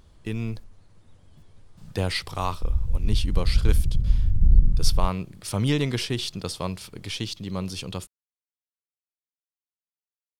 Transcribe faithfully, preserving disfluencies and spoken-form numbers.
in der Sprache und nicht über Schrift. Das waren Familiengeschichten, das waren Geschichten, die man sich unter